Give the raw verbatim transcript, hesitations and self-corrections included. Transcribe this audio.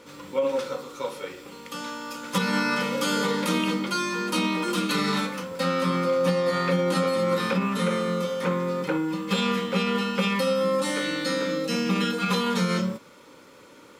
One more cup of coffee.